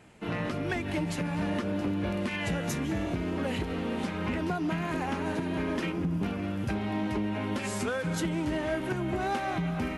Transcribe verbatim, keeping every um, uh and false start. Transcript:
making time, tattooed in my mind, searching everywhere.